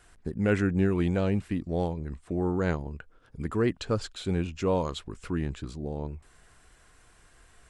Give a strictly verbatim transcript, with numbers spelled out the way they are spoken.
It measured nearly nine feet long and four around, and the great tusks in his jaws were three inches long.